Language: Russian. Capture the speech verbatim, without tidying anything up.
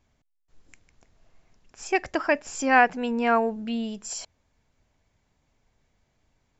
те кто хотят меня убить